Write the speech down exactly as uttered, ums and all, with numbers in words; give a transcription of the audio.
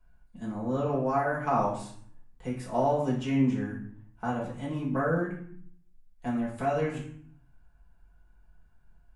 in a little wire house takes all the ginger out of any bird and their feathers